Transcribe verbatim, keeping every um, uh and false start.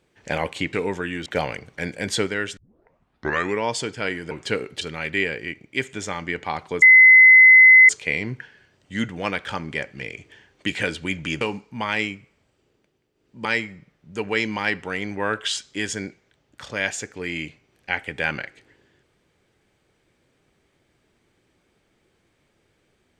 and I'll keep the overuse going. And and so there's, but I would also tell you that to, to an idea, if the zombie apocalypse came, you'd want to come get me, because we'd be, so my, my, the way my brain works isn't classically academic.